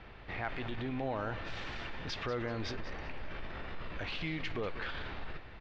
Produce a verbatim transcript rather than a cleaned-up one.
happy to do more. This program's a huge book.